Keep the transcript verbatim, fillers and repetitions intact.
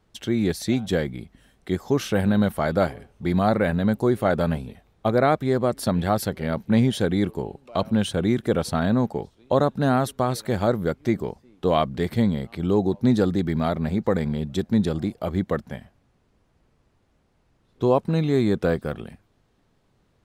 स्त्री ये सीख जाएगी कि खुश रहने में फ़ायदा है, बीमार रहने में कोई फ़ायदा नहीं है। अगर आप ये बात समझा सकें अपने ही शरीर को, अपने शरीर के रसायनों को और अपने आसपास के हर व्यक्ति को, तो आप देखेंगे कि लोग उतनी जल्दी बीमार नहीं पड़ेंगे जितनी जल्दी अभी पड़ते हैं। तो अपने लिए ये तय कर लें